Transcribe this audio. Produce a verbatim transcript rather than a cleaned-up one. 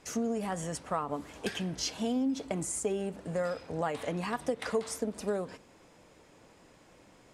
truly has this problem. It can change and save their life, and you have to coax them through.